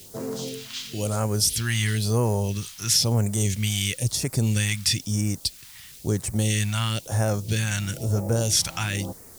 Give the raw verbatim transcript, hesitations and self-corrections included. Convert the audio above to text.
When I was three years old, someone gave me a chicken leg to eat, which may not have been the best I